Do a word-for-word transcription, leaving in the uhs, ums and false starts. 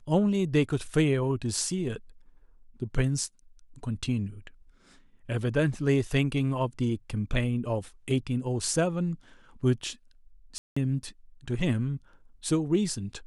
Only they could fail to see it, the prince continued, evidently thinking of the campaign of eighteen oh seven, which seemed to him so recent.